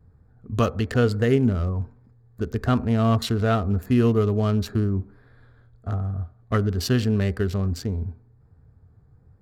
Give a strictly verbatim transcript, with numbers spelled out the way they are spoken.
But because they know that the company officers out in the field are the ones who uh, are the decision makers on scene.